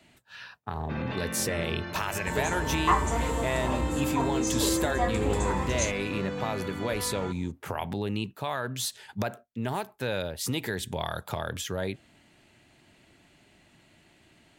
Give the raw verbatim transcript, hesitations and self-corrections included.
um, let's say, positive energy. And if you want to start your day in a positive way, so you probably need carbs, but not the Snickers bar carbs, right?